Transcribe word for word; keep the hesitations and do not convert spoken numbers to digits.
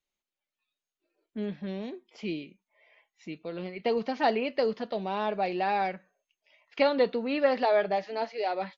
Ujú, sí, sí, por lo general. ¿Te gusta salir? ¿Te gusta tomar, bailar? Es que donde tú vives, la verdad, es una ciudad